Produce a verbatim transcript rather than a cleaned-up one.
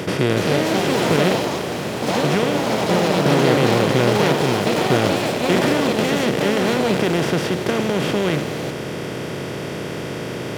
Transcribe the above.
Que necesitamos hoy